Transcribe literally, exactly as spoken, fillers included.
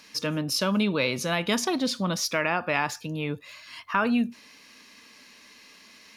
wisdom in so many ways. And I guess I just want to start out by asking you how you